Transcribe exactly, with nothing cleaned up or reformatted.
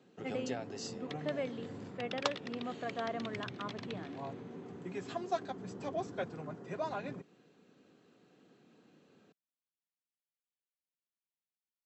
ദുഃഖവെള്ളി federal നിയമപ്രകാരമുള്ള അവധിയാണ്. 이게 삼, 사 카페 스타벅스까지 들어오면 대박 나겠네.